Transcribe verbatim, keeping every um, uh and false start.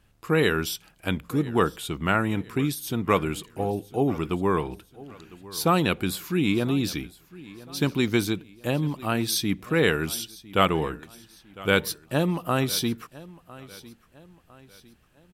prayers, and good works of Marian priests and brothers all over the world. Sign up is free and easy. Simply visit M I C prayers dot org. That's M I C